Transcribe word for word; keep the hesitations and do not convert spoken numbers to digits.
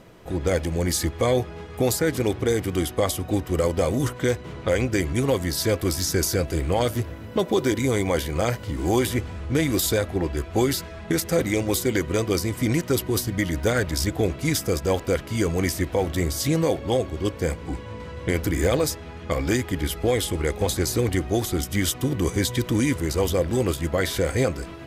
A Faculdade Municipal com sede no prédio do Espaço Cultural da U R C A, ainda em mil novecentos e sessenta e nove, não poderiam imaginar que hoje, meio século depois, estaríamos celebrando as infinitas possibilidades e conquistas da autarquia municipal de ensino ao longo do tempo. Entre elas, a lei que dispõe sobre a concessão de bolsas de estudo restituíveis aos alunos de baixa renda,